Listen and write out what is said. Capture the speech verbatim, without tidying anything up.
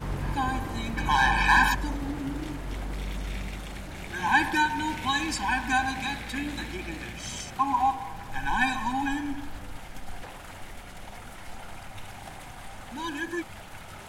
I think I have to. I've got no place I've got to get to that he can just show up and I owe him. Not every